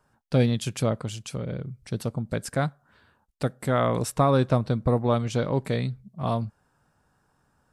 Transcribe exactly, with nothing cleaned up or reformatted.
to je niečo, čo, akože, čo, je, čo je celkom pecka. Tak stále je tam ten problém, že OK, a